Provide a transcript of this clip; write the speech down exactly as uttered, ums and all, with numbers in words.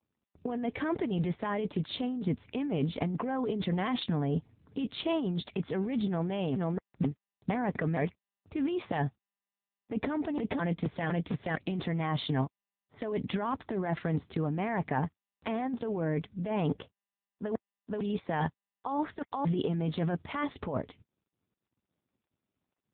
When the company decided to change its image and grow internationally, it changed its original name, Americamart, to Visa. The company wanted to sound to sound international, so it dropped the reference to America and the word bank. The, the Visa also has the image of a passport.